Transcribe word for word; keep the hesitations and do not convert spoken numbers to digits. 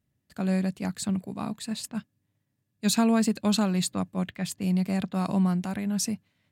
jotka löydät jakson kuvauksesta. Jos haluaisit osallistua podcastiin ja kertoa oman tarinasi,